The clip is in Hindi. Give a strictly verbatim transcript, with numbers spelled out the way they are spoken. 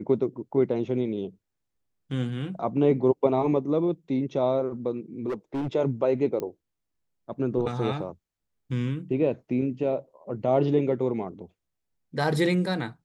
कोई तो कोई टेंशन ही नहीं है। हम्म। अपना एक ग्रुप बनाओ, मतलब तीन चार बन, मतलब तीन चार बाइकें करो अपने हाँ दोस्तों के हाँ। साथ। हम्म। ठीक है, तीन चार, और दार्जिलिंग का टूर मार दो। दार्जिलिंग का ना?